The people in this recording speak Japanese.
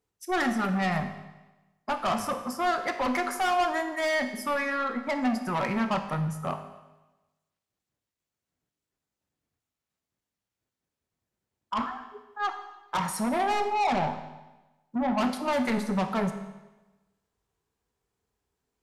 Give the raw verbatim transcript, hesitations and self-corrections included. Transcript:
そうですよね。なんか、そ、そう、やっぱお客さんは全然そういう変な人はいなかったんですか？ああ、それはもう、もうわきまえてる人ばっかりです。